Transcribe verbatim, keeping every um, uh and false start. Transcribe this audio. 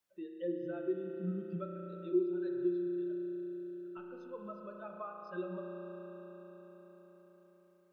Elzaabeliin tulluutti baqatte yeroo isaan ajjeesuuf jedhan. Akkasuma ammas macaafaa isa lammaffaa